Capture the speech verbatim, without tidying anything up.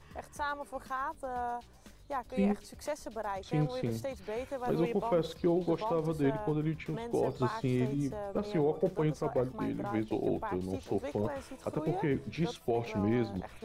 echt samen voor gaat, uh, ja, kun je echt successen bereiken. Sim, word je er steeds beter, waardoor je band, confesso que eu gostava dele quando ele tinha uns cortes, assim, ele, assim, eu acompanho o trabalho dele vez ou outra, eu não sou fã, até porque de esporte mesmo,